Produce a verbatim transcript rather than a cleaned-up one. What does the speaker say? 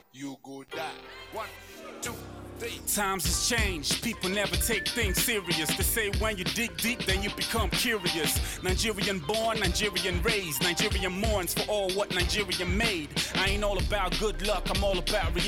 you go die. One, two, three. Times has changed, people never take things serious. They say when you dig deep, then you become curious. Nigerian born, Nigerian raised, Nigerian mourns for all what Nigeria made. I ain't all about good luck, I'm all about reality.